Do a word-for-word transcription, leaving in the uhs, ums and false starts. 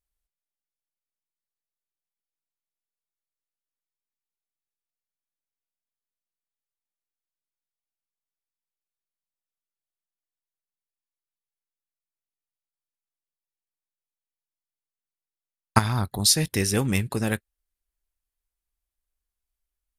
Ah, com certeza. Eu mesmo, quando era